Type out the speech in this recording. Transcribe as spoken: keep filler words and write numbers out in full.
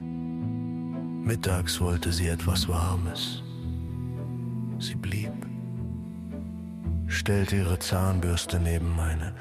Mittags wollte sie etwas Warmes. Sie blieb, stellte ihre Zahnbürste neben meine